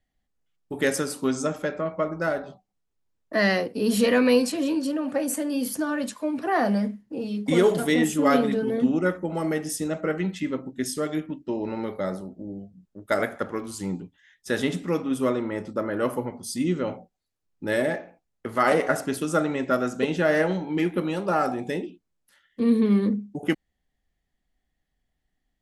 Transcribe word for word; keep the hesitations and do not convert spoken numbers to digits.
porque essas coisas afetam a qualidade. É, e geralmente a gente não pensa nisso na hora de comprar, né? E E quando eu tá vejo a consumindo, né? agricultura como uma medicina preventiva, porque se o agricultor, no meu caso, o, o cara que está produzindo, se a gente produz o alimento da melhor forma possível, né, vai, as pessoas alimentadas bem já é um meio caminho andado, entende? Uhum. Porque